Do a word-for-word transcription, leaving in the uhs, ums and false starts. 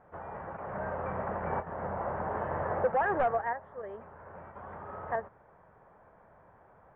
The water level actually has